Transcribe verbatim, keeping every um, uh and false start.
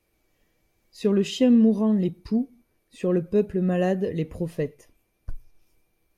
Sur le chien mourant les poux, sur le peuple malade les prophètes.